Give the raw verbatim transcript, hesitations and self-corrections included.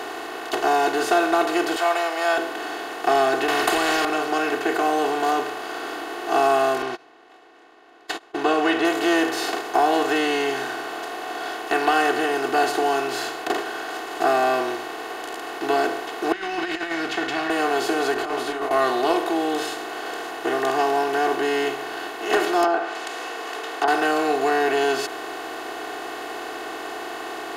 Uh, decided not to get Detonium yet. Uh, didn't quite have enough money to pick all of them up. Um, but we did get all of the, in my opinion, the best ones. Um, but we will be getting the Tertonium as soon as it comes to our locals. We don't know how long that'll be. If not, I know where it is.